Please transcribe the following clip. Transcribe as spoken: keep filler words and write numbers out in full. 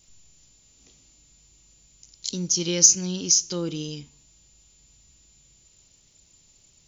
интересные истории